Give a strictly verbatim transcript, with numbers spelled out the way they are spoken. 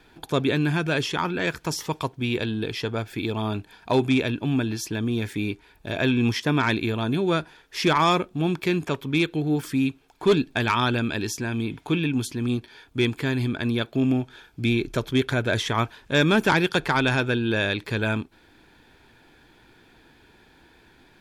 بأن هذا الشعار لا يختص فقط بالشباب في إيران أو بالأمة الإسلامية في المجتمع الإيراني، هو شعار ممكن تطبيقه في كل العالم الإسلامي، كل المسلمين بإمكانهم أن يقوموا بتطبيق هذا الشعار. ما تعليقك على هذا الكلام؟